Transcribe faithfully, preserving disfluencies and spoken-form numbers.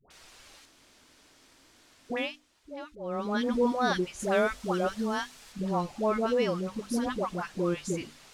তেওঁ পৰমাণু বোমা আৱিষ্কাৰৰ ফলত হোৱা ধ্বংসৰ বাবে অনুশোচনা প্ৰকাশ কৰিছিল।